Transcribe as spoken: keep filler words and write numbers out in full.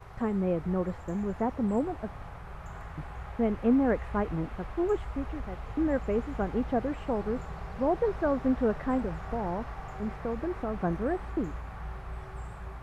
time they had noticed them was at the moment of when, in their excitement, the foolish creatures had turned their faces on each other's shoulders, rolled themselves into a kind of ball, and stowed themselves under a seat.